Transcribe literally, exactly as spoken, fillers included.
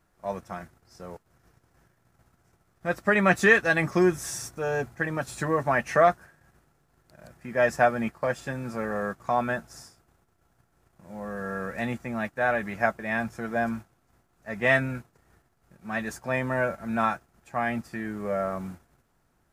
all the time. So that's pretty much it. That includes the pretty much tour of my truck. Uh, if you guys have any questions or comments or anything like that, I'd be happy to answer them. Again, my disclaimer, I'm not trying to um,